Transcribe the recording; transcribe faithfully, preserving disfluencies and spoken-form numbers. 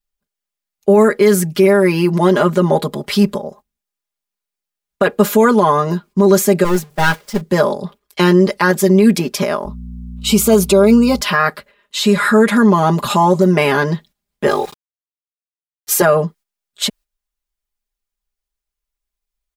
Or is Gary one of the multiple people? But before long, Melissa goes back to Bill and adds a new detail. She says during the attack, she heard her mom call the man Bill. So,